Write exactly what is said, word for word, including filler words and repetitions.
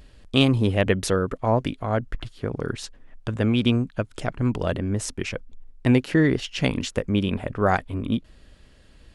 and he had observed all the odd particulars of the meeting of Captain Blood and Miss Bishop, and the curious change that meeting had wrought in each.